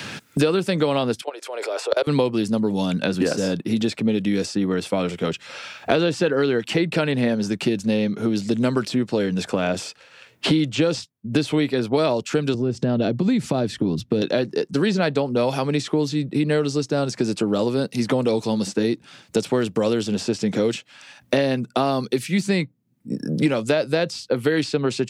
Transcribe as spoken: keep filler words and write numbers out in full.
The other thing going on in this twenty twenty class, so Evan Mobley is number one, as we yes. said. He just committed to U S C where his father's a coach. As I said earlier, Cade Cunningham is the kid's name, who is the number two player in this class. He just, this week as well, trimmed his list down to, I believe, five schools. But I, the reason I don't know how many schools he, he narrowed his list down is because it's irrelevant. He's going to Oklahoma State. That's where his brother's an assistant coach. And um, if you think, you know, that that's a very similar situation